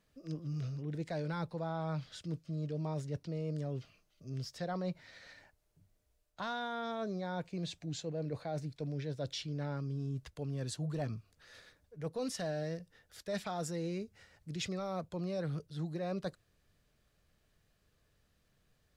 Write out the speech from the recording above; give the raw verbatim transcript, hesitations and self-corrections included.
Ludvíka Jonáková, smutní doma s dětmi, měl s dcerami a nějakým způsobem dochází k tomu, že začíná mít poměr s Hugrem. Dokonce v té fázi, když měla poměr s Hugrem, tak